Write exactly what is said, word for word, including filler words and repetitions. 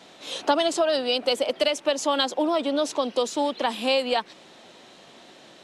También hay sobrevivientes, tres personas. Uno de ellos nos contó su tragedia.